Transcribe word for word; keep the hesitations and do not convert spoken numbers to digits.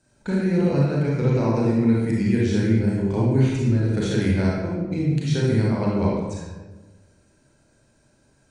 كان يرى أن كثرة عدد منفذي الجريمة يقوي احتمال فشلها أو انكشافها مع الوقت.